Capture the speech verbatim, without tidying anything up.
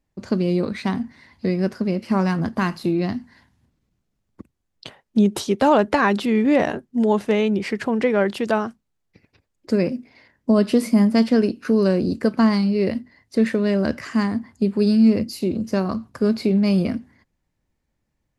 特别友善，有一个特别漂亮的大剧院。你提到了大剧院，莫非你是冲这个而去的？对，我之前在这里住了一个半月，就是为了看一部音乐剧，叫《歌剧魅影》。